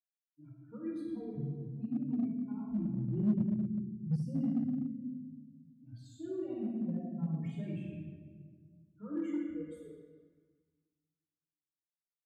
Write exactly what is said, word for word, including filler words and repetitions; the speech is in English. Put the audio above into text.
Now, Curtis told him that he would make a copy of the video and send it to him. Now, soon after that conversation, Curtis reports that